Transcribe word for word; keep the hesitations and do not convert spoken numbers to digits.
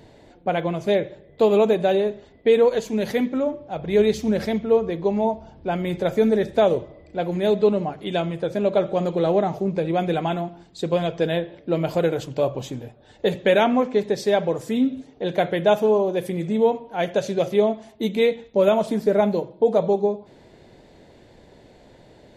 para conocer todos los detalles, pero es un ejemplo, a priori es un ejemplo de cómo la Administración del Estado, la comunidad autónoma y la Administración local, cuando colaboran juntas y van de la mano, se pueden obtener los mejores resultados posibles. Esperamos que este sea, por fin, el carpetazo definitivo a esta situación y que podamos ir cerrando poco a poco